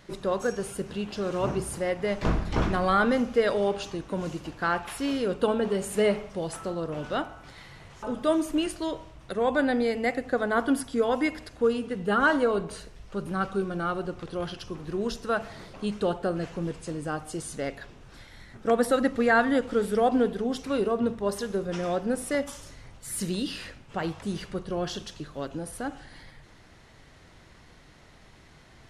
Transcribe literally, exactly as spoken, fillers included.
toga da se priča o robi svede na lamente o opštoj komodifikaciji, o tome da je sve postalo roba. U tom smislu, roba nam je nekakav anatomski objekt koji ide dalje od, pod znakovima navoda, potrošačkog društva i totalne komercijalizacije svega. Roba se ovde pojavljuje kroz robno društvo i robno posredovane odnose svih, pa i tih potrošačkih odnosa.